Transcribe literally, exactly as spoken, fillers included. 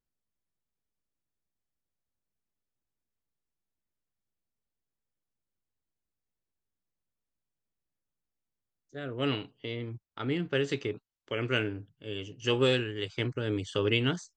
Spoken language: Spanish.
Claro, bueno, eh, a mí me parece que, por ejemplo, en- eh, yo veo el ejemplo de mis sobrinas